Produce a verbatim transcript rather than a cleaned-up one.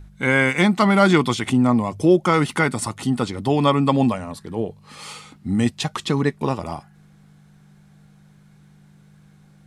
えー、エンタメラジオとして気になるのは公開を控えた作品たちがどうなるんだ問題なんですけど、めちゃくちゃ売れっ子だから